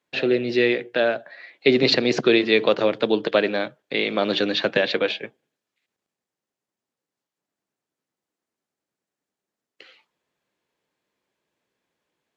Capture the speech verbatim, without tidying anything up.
আসলে নিজে একটা এই জিনিসটা মিস করি যে কথাবার্তা বলতে পারি না এই মানুষজনের সাথে আশেপাশে।